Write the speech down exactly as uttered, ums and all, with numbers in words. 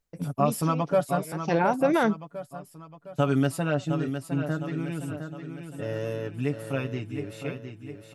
Aslına Wiki bakarsan, aslına mesela, değil mi? bakarsan, tabii mesela şimdi internette görüyorsun. Eee, Black Friday diye bir şey.